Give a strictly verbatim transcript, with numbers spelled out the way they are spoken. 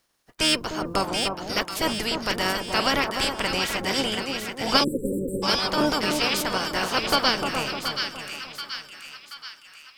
ತೀಬ್ ಹಬ್ಬವು ಲಕ್ಷದ್ವೀಪದ ಕವರಟ್ಟಿ ಪ್ರದೇಶದಲ್ಲಿ ಉಗಮಗೊಂಡ ಮತ್ತೊಂದು ವಿಶೇಷವಾದ ಹಬ್ಬವಾಗಿದೆ.